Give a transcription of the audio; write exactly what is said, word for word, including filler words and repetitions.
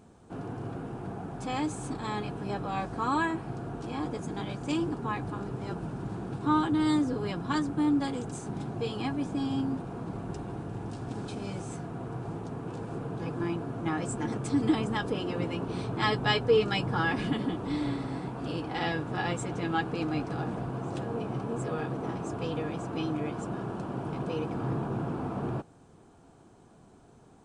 test. And if we have our car, yeah, that's another thing. Apart from if we have partners or we have husband, that it's paying everything, which is like mine. No, it's not. No, it's not paying everything. I, I pay my car. he, uh, I said to him, I pay my car. So yeah, he's alright with that. He's paid the rest, paying the rest, but I pay the car.